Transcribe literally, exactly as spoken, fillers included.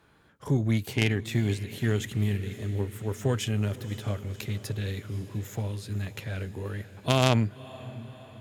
who we cater to is the Heroes community, and we're, we're fortunate enough to be talking with Kate today, who who falls in that category. Um,